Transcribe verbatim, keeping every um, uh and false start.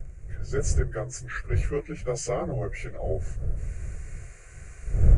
Setzt dem Ganzen sprichwörtlich das Sahnehäubchen auf.